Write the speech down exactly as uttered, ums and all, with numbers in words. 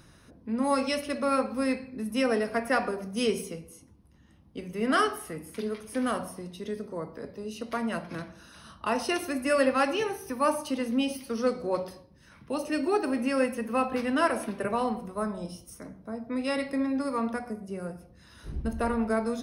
Но если бы вы сделали хотя бы в десять и в двенадцать с ревакцинацией через год, это еще понятно. А сейчас вы сделали в одиннадцать, у вас через месяц уже год. После года вы делаете два превинара с интервалом в два месяца. Поэтому я рекомендую вам так и сделать. На втором году